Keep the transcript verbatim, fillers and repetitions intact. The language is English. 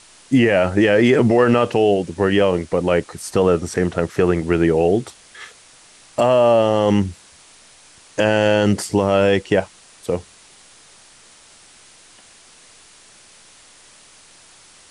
Yeah, yeah, yeah. We're not old, we're young, but like still at the same time feeling really old. Um, and like, yeah. So